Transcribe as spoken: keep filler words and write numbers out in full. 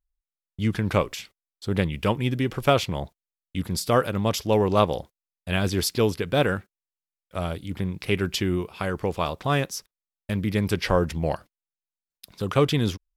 you can coach. So again, you don't need to be a professional. You can start at a much lower level. And as your skills get better, uh, you can cater to higher profile clients and begin to charge more. So coaching is